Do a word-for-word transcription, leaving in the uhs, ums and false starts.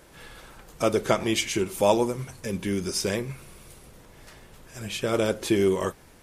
Other companies should follow them and do the same. And a shout out to our